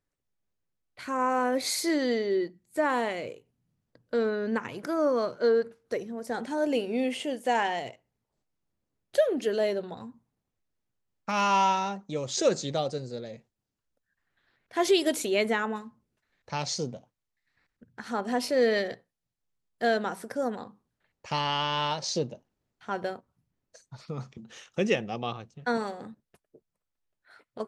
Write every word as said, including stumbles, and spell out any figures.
它是在呃哪一个呃？等一下，我想它的领域是在政治类的吗？他有涉及到政治类，他是一个企业家吗？他是的，好，他是呃马斯克吗？他是的，好的，很简单吧？好像。嗯